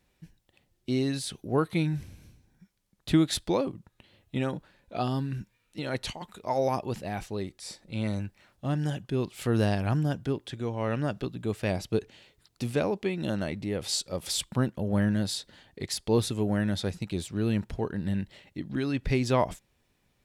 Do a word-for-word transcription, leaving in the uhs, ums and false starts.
is working to explode. You know, um, you know, I talk a lot with athletes, and I'm not built for that. I'm not built to go hard. I'm not built to go fast. But developing an idea of, of sprint awareness, explosive awareness, I think is really important, and it really pays off.